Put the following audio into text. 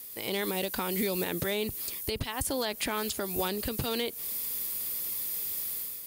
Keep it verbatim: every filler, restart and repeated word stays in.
the inner mitochondrial membrane, they pass electrons from one component